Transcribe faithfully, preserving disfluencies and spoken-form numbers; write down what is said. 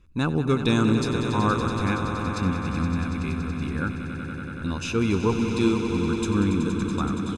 Now we'll go down into the car or cab to continue the Young Navigator of the Air, and I'll show you what we do when we're touring with the clouds.